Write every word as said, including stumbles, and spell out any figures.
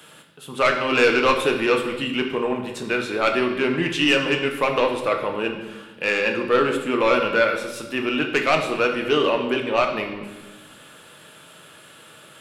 Som sagt, nu laver jeg lidt op til, at vi også vil kigge lidt på nogle af de tendenser, jeg har. Det er jo, det er jo en ny G M, et nyt front office, der er kommet ind. Uh, Andrew Berry styrer løjerne der, altså, så det er vel lidt begrænset, hvad vi ved om, hvilken retning